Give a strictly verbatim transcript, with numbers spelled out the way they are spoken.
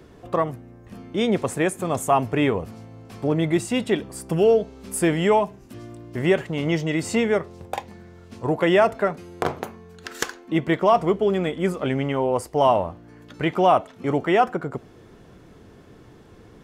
и непосредственно сам привод. Пламегаситель, ствол, цевье, верхний и нижний ресивер, рукоятка и приклад выполнены из алюминиевого сплава. Приклад и рукоятка, как